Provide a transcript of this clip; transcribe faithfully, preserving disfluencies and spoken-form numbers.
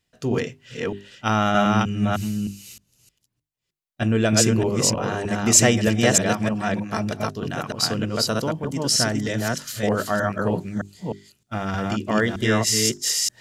to eh. Um, ano lang siguro, uh, nag-decide lang yes na magpapatato na ako. So, nagpatato ako dito sa left forearm ko. Uh, the artist